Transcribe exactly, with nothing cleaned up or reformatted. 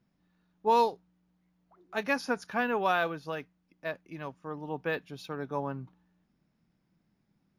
Well, I guess that's kind of why I was like, at, you know, for a little bit, just sort of going,